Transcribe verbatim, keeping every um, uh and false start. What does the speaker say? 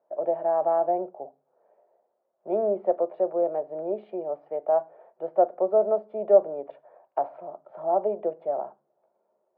odehrává venku. Nyní se potřebujeme z vnějšího světa dostat pozorností dovnitř a z hlavy do těla.